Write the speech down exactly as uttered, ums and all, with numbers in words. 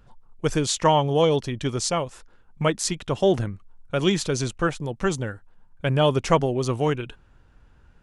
with his strong loyalty to the South, might seek to hold him, at least as his personal prisoner, and now the trouble was avoided.